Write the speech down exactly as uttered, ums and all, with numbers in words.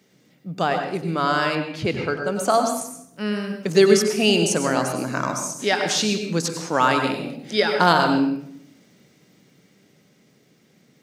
But if my kid hurt themselves, mm. if there was pain somewhere else in the house, yeah. if she was crying, yeah. um,